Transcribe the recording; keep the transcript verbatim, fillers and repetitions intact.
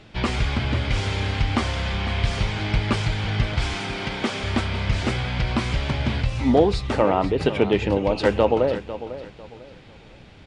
Most karambits, the traditional ones, are double egg.